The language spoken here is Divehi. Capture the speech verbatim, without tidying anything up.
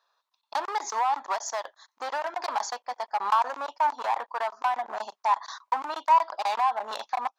އެންމެ ޒުވާން ދުވަސްވަރު ދިރިއުޅުމުގެ މަސައްކަތަކަށް މާލުމީކަން ހިޔާރުކުރައްވާނަ މޭހިތާ އުއްމީދާއެކު އޭނާ ވަނީ އެކަމަށް